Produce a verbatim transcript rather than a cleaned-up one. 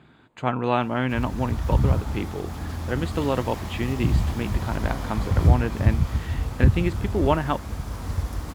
try and rely on my own and not wanting to bother other people. But I missed a lot of opportunities to meet the kind of outcomes that I wanted, and, and the thing is, people want to help